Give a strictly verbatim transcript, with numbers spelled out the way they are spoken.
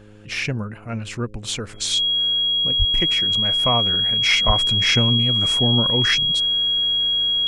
It shimmered on its rippled surface, like pictures my father had sh- often shown me of the former oceans.